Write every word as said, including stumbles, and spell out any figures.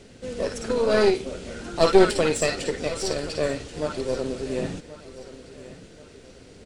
That's cool. I, I'll do a twenty cent trick next turn, so I might do that on the video.